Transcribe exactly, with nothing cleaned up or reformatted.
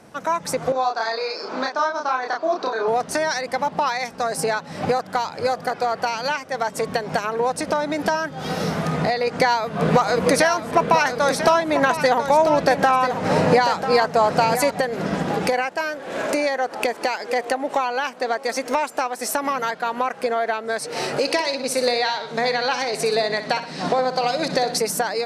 Kaksi puolta, eli me toivotaan niitä kulttuuriluotseja, eli vapaaehtoisia, jotka, jotka tuota, lähtevät sitten tähän luotsitoimintaan. Eli kyse on vapaaehtoistoiminnasta, johon koulutetaan ja, ja tuota, sitten kerätään tiedot, ketkä, ketkä mukaan lähtevät, ja sitten vastaavasti samaan aikaan markkinoidaan myös ikäihmisille ja heidän läheisilleen, että voivat olla yhteyksissä